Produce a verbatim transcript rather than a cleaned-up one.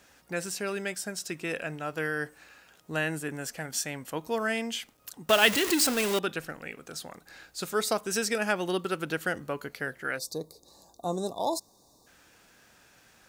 necessarily make sense to get another lens in this kind of same focal range. But I did do something a little bit differently with this one. So first off, this is going to have a little bit of a different bokeh characteristic. Um, and then also